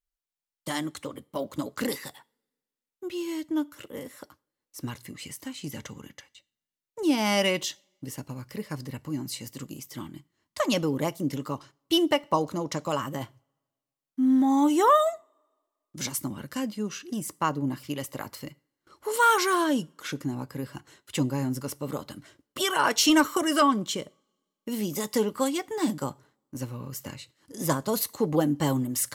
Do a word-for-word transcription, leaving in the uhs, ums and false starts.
Ten, który połknął Krychę. Biedna Krycha, zmartwił się Staś i zaczął ryczeć. Nie rycz, wysapała Krycha, wdrapując się z drugiej strony. To nie był rekin, tylko Pimpek połknął czekoladę. Moją? Wrzasnął Arkadiusz i spadł na chwilę z tratwy. Uważaj! Krzyknęła Krycha, wciągając go z powrotem. Piraci na horyzoncie! Widzę tylko jednego, zawołał Staś. Za to z kubłem pełnym